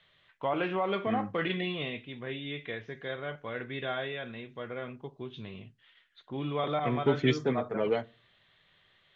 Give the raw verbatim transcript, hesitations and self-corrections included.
College वालों को ना हम्म। पड़ी नहीं है कि भाई ये कैसे कर रहा है, पढ़ भी रहा है या नहीं पढ़ रहा है, उनको कुछ नहीं है। स्कूल वाला उनको हमारा जो फीस से मतलब है।